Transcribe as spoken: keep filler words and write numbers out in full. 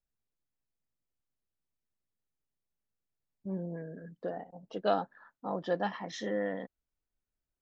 嗯，对，这个，呃，我觉得还是